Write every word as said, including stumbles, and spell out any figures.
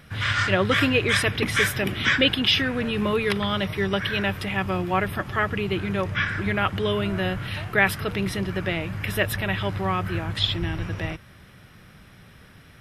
You know, looking at your septic system, making sure when you mow your lawn, if you're lucky enough to have a waterfront property, that you know you're not blowing the grass clippings into the bay, because that's going to help rob the oxygen out of the bay.